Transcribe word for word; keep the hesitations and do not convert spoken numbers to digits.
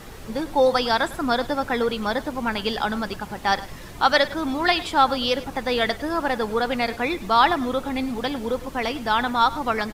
கோவை அரசு மருத்துவக் கல்லூரி மருத்துவமனையில் அனுமதிக்கப்பட்டார். அவருக்கு மூளைச்சாவு ஏற்பட்டதை அடுத்து அவரது உறவினர்கள் பாலமுருகனின் உடல் உறுப்புகளை தானமாக வழங்கி